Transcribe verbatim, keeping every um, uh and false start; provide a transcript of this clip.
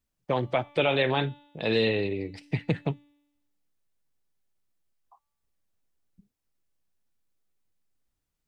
Como un pastor alemán. eh,